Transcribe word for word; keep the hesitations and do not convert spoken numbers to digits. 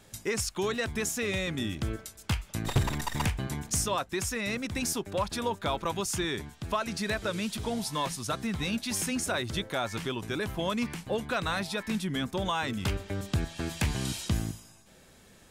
Escolha T C M. Só a T C M tem suporte local para você. Fale diretamente com os nossos atendentes sem sair de casa pelo telefone ou canais de atendimento online.